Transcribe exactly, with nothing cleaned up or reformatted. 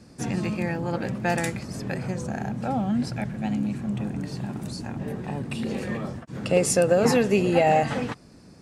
Into here a little bit better, but his uh, bones are preventing me from doing so. So okay. Okay, so those are the uh,